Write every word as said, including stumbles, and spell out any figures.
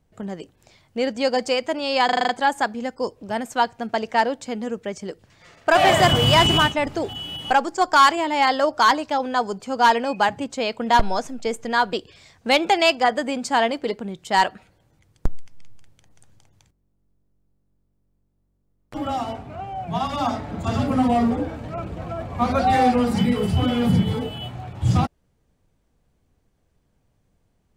ఉన్నది. నిరుద్యోగ చైతన్య యాత్ర సభ్యులకు ఘన స్వాగతం పలికారు చెన్నూరు ప్రజలు. ప్రొఫెసర్ రియాజ్ మాట్లాడుతూ ప్రభుత్వ కార్యాలయాల్లో ఖాళీగా ఉన్న ఉద్యోగాలను భర్తీ చేయకుండా మోసం చేస్తున్న వెంటనే గద్దె దించాలని పిలుపునిచ్చారు.